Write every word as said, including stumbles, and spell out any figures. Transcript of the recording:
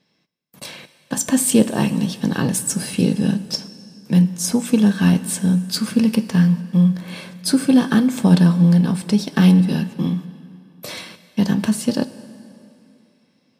Was passiert eigentlich, wenn alles zu viel wird? Wenn zu viele Reize, zu viele Gedanken, zu viele Anforderungen auf dich einwirken? Ja, dann passiert